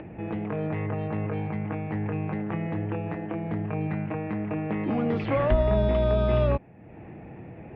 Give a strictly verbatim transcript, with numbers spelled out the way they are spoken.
When the